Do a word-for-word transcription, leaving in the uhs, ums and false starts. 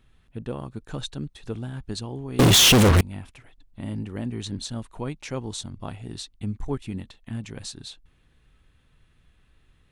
A dog accustomed to the lap is always shivering after it, and renders himself quite troublesome by his importunate addresses.